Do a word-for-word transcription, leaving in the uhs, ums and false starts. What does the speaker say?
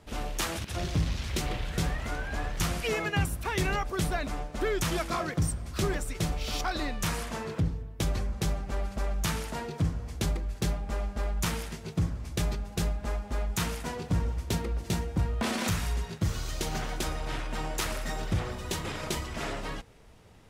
Even a style represent D J Garrix, Crazy, Shalin.